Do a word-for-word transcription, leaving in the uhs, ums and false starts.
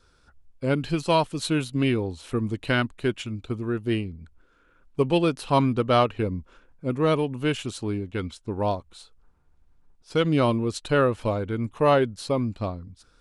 and his officers' meals from the camp kitchen to the ravine. The bullets hummed about him and rattled viciously against the rocks. Semyon was terrified and cried sometimes,